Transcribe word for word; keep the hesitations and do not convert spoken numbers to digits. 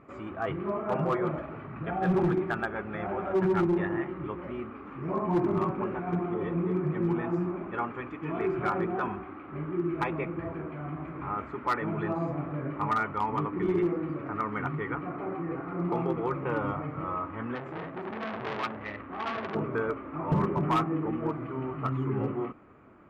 CI कम्बोयुट captain को ईटानगर ने बहुत अच्छा काम किया है। लोथली कॉन्ट्रैक्ट करके ambulance around twenty three lakes का एकदम हाईटेक सुपर एम्बुलेंस हमारा गांव वालों के लिए ईटानगर में रखेगा। कॉम्बो बहुत हेमलेस है, वन है और पापा कॉम्बो टू तासुमोगो